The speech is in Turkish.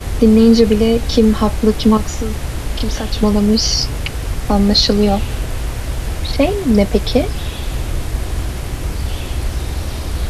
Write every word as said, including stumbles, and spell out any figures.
Dinleyince bile kim haklı, kim haksız, kim saçmalamış anlaşılıyor. Şey ne peki?